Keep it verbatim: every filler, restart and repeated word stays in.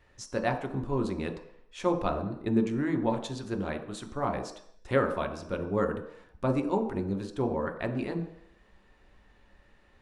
that after composing it, Chopin, in the dreary watches of the night, was surprised, terrified is a better word, by the opening of his door and the end.